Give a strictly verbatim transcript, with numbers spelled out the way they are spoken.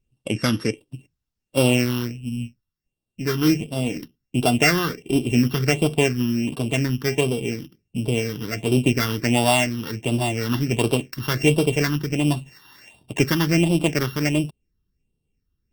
Entonces, eh, yo Luis, eh, encantado y, y muchas gracias por contarme un poco de, de la política, de cómo va el, el tema de México, porque o sea, siento que solamente tenemos, que estamos viendo México, pero solamente